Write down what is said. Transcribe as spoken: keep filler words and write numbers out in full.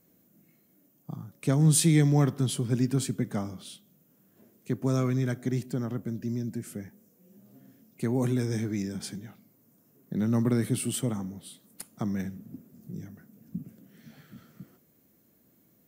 que aún sigue muerto en sus delitos y pecados, que pueda venir a Cristo en arrepentimiento y fe. Que vos le des vida, Señor. En el nombre de Jesús oramos. Amén y amén.